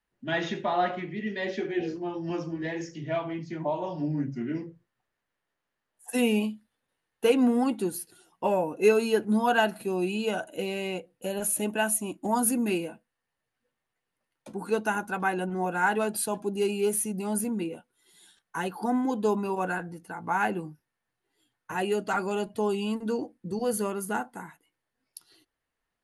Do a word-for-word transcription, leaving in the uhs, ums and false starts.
Mas te falar que vira e mexe eu vejo uma- umas mulheres que realmente enrolam muito, viu? Sim, tem muitos. Ó, eu ia no horário que eu ia, eh, era sempre assim, onze e meia, porque eu estava trabalhando no horário, aí só podia ir esse de onze e meia. Aí como mudou meu horário de trabalho, aí eu tá agora eu tô indo duas horas da tarde.